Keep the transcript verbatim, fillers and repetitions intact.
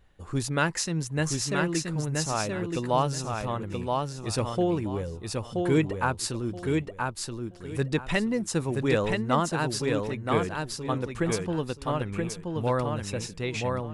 whose maxims necessarily coincide with the laws of autonomy, is a holy will, is a good absolute good absolutely. The dependence of a will not absolutely good on the principle of autonomy, moral necessitation.